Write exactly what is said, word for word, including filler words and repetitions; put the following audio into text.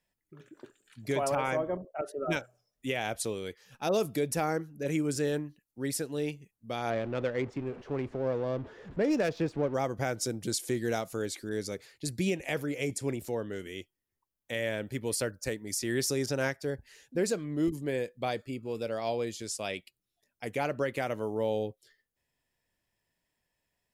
Good Twilight Time. Saga? No, yeah, absolutely. I love Good Time that he was in recently by another eighteen twenty-four alum. Maybe that's just what Robert Pattinson just figured out for his career, is like just be in every A twenty-four movie and people start to take me seriously as an actor. There's a movement by people that are always just like, I got to break out of a role